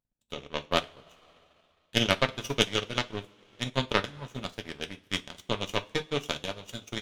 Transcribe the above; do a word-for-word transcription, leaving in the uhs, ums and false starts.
todos los barcos. En la parte superior de la cruz encontraremos una serie de vitrinas con los objetos hallados en su